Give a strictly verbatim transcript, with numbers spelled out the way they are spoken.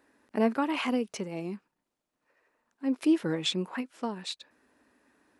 and I've got a headache today. I'm feverish and quite flushed.